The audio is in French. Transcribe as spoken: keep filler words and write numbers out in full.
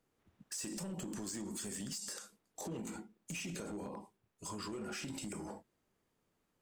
S'étant opposé aux grévistes, Kong Ishikawa rejoint la Shintyo.